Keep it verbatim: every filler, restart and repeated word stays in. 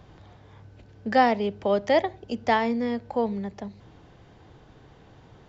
гарри поттер и тайная комната